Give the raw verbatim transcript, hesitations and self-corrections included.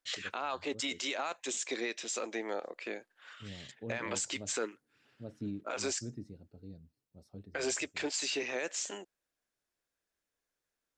Ah, okay, die, die Art des Gerätes, an dem er, okay. Ja, ähm, was gibt's was, denn? Was, die, also was es, würde sie reparieren? Was heute also es gibt künstliche Herzen.